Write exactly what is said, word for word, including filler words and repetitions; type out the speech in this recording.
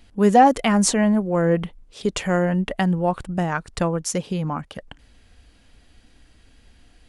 Without answering a word, he turned and walked back towards the Haymarket.